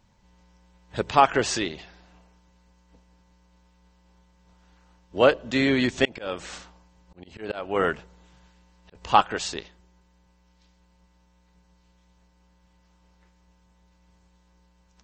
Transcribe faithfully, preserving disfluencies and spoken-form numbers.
Hypocrisy. What do you think of when you hear that word? Hypocrisy.